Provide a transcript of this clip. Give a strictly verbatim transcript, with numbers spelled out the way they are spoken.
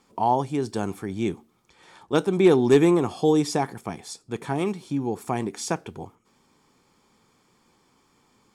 all he has done for you. Let them be a living and holy sacrifice, the kind he will find acceptable